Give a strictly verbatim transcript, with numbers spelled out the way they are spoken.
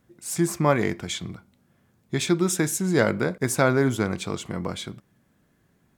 Sils Maria'ya taşındı. Yaşadığı sessiz yerde eserler üzerine çalışmaya başladı.